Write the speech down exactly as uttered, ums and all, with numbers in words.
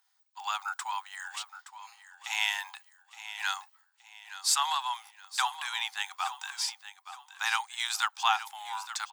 eleven or twelve years. And, you know, some of them don't do anything about this. They don't use their platform to